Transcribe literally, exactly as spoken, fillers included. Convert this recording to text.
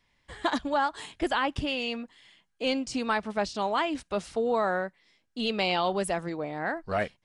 Well, because I came into my professional life before email was everywhere. Right.